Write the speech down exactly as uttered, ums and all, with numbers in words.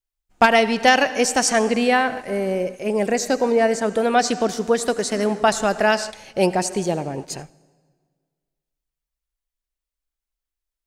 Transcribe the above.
para evitar esta sangría eh, en el resto de comunidades autónomas y, por supuesto, que se dé un paso atrás en Castilla-La Mancha.